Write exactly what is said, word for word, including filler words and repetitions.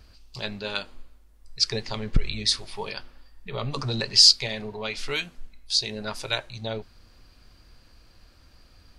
and uh, it's going to come in pretty useful for you. Anyway, I'm not going to let this scan all the way through. You've seen enough of that, you know.